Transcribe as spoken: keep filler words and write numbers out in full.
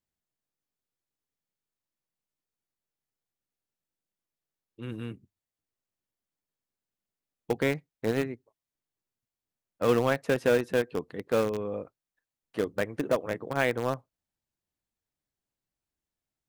Ừ, ừ. Ok, thế thì ừ đúng rồi, chơi chơi chơi kiểu cái cờ kiểu đánh tự động này cũng hay đúng không?